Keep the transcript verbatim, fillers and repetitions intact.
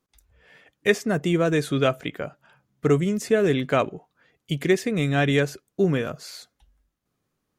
Es nativa de Sudáfrica, Provincia del Cabo, y crecen en áreas húmedas.